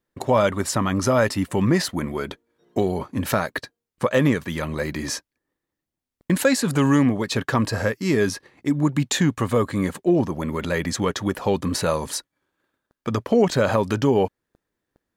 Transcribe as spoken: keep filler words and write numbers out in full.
inquired with some anxiety for Miss Winwood, or, in fact, for any of the young ladies. In face of the rumour which had come to her ears, it would be too provoking if all the Winwood ladies were to withhold themselves. But the porter held the door,